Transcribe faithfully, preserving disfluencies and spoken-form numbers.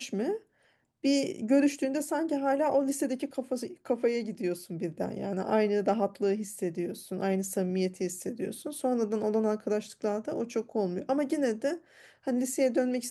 mü? Bir görüştüğünde sanki hala o lisedeki kafası, kafaya gidiyorsun birden. Yani aynı rahatlığı hissediyorsun, aynı samimiyeti hissediyorsun. Sonradan olan arkadaşlıklarda o çok olmuyor. Ama yine de hani liseye dönmek